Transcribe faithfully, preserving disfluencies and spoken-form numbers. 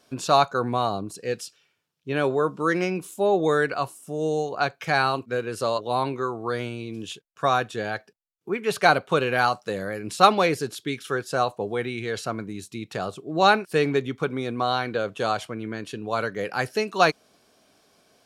soccer moms. It's, you know, we're bringing forward a full account that is a longer range project. We've just got to put it out there. And in some ways it speaks for itself, but wait till you hear some of these details. One thing that you put me in mind of, Josh, when you mentioned Watergate, I think like